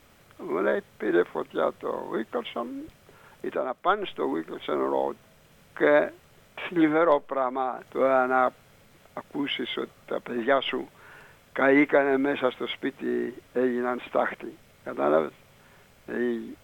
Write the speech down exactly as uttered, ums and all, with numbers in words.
Volevi fotiato Wilkerson, i to na pan sto Wilkerson road che silvero prama to na akusi sotto peljasu kai kana mesa sto spiti e in anstachti. Κατάλαβες.